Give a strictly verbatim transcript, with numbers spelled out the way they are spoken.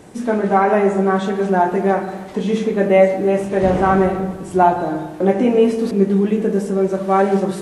Medalja je za našega zlatega tržiškega deskarja zame zlata. Na tem mestu mi dovolite, da se vam zahvalim za vse.